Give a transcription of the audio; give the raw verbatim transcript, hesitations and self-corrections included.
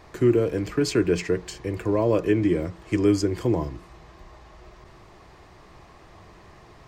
Kuda and Thrissur district in Kerala, India. He lives in Kollam.